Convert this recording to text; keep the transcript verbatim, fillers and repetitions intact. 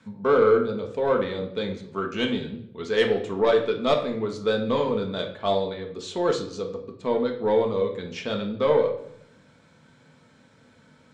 Byrd, an authority on things Virginian, was able to write that nothing was then known in that colony of the sources of the Potomac, Roanoke, and Shenandoah.